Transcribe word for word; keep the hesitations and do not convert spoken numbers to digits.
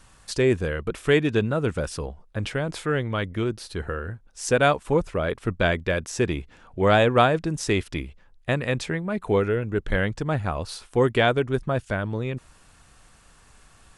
stay there, but freighted another vessel, and transferring my goods to her, set out forthright for Baghdad city, where I arrived in safety, and entering my quarter and repairing to my house, foregathered with my family and